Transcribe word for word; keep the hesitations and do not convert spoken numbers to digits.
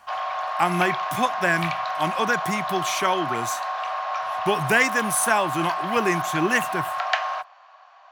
and they put them on other people's shoulders, but they themselves are not willing to lift a